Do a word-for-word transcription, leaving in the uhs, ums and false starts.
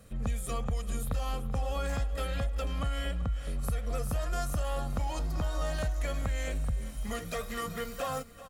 Не забудь с тобой, это лето мы за глаза назад будут малолетками. Мы так любим танцы.